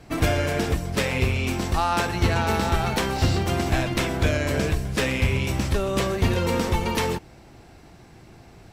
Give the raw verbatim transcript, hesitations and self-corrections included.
Birthday Aryash, happy birthday to you.